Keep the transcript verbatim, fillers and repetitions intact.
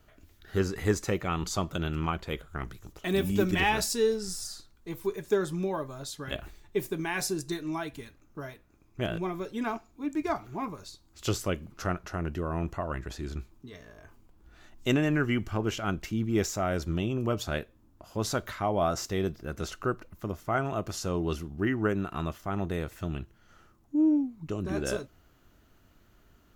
his his take on something and my take are going to be completely different. And if the masses, if if there's more of us, right? Yeah. If the masses didn't like it, right? Yeah. One of us, you know, we'd be gone. One of us. It's just like trying trying to do our own Power Ranger season. Yeah. In an interview published on T V S I's main website, Hosokawa stated that the script for the final episode was rewritten on the final day of filming. Woo! Don't That's do that. A-